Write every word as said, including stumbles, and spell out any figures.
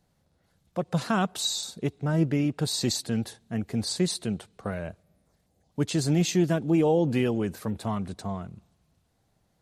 But perhaps it may be persistent and consistent prayer, which is an issue that we all deal with from time to time.